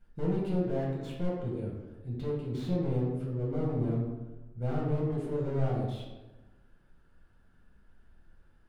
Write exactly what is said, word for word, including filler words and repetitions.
Then he came back and spoke to them, and taking Simeon from among them, bound him before their eyes.